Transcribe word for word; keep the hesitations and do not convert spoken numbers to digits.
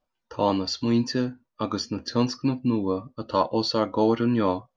Tá na smaointe agus na tionscnamh nua atá os ar gcomhair inniu